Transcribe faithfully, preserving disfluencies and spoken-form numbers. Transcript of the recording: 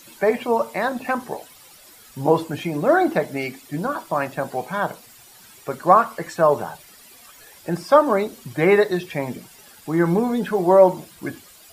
spatial, and temporal. Most machine learning techniques do not find temporal patterns, but Groq excels at it. In summary, data is changing. We are moving to a world with